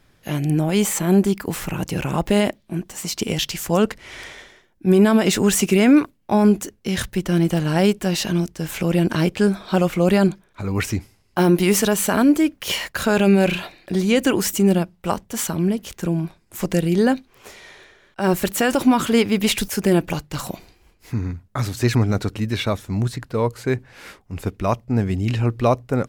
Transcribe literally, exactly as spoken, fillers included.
Eine neue Sendung auf Radio Rabe und das ist die erste Folge. Mein Name ist Ursi Grimm und ich bin da nicht allein. Da ist auch noch der Florian Eitel. Hallo Florian. Hallo Ursi. Ähm, bei unserer Sendung hören wir Lieder aus deiner Plattensammlung, darum von der Rille. Äh, erzähl doch mal ein bisschen, wie bist du zu diesen Platten gekommen? Hm. Also zuerst mal natürlich die Leidenschaft für Musik da gewesen und für Platten, Vinylschallplatten.